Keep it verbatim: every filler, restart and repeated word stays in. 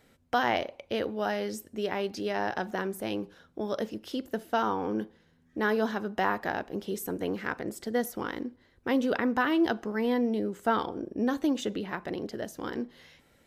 But it was the idea of them saying, well, if you keep the phone, now you'll have a backup in case something happens to this one. Mind you, I'm buying a brand new phone. Nothing should be happening to this one.